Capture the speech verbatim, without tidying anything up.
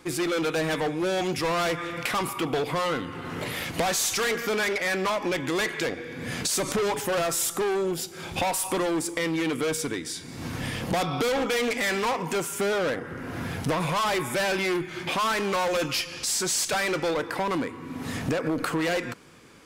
New Zealander to have a warm, dry, comfortable home, by strengthening and not neglecting support for our schools, hospitals and universities, by building and not deferring the high-value, high-knowledge, sustainable economy that will create